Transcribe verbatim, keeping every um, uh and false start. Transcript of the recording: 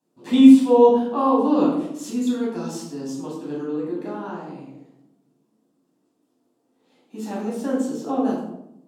Peaceful. Oh, look, Caesar Augustus must have been a really good guy. He's having a census. Oh, that,